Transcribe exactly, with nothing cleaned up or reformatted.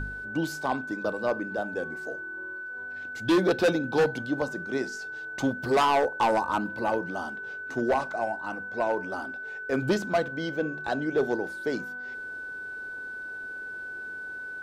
do something that has never been done there before. Today we are telling God to give us the grace to plow our unplowed land, to work our unplowed land. And this might be even a new level of faith